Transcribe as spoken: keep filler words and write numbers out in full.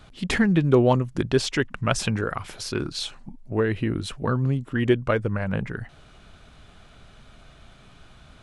He turned into one of the district messenger offices, where he was warmly greeted by the manager.